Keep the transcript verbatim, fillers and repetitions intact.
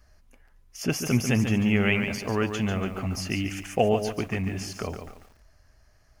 Systems engineering as originally conceived falls within this scope.